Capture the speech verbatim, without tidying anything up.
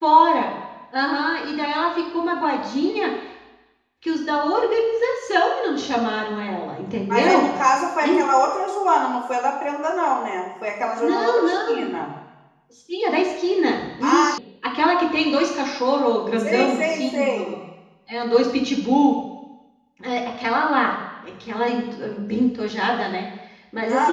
fora. Aham, e daí ela ficou magoadinha que os da organização não chamaram ela, entendeu? Mas aí, no caso, foi aquela outra Joana, não foi a da prenda, não, né? Foi aquela Joana não, da não. esquina. Sim, a da esquina. Ah. Aquela que tem dois cachorros grandão, sei, sei, assim, sei. É, dois pitbull. É, aquela lá, aquela bem tojada, né? Mas ah, assim,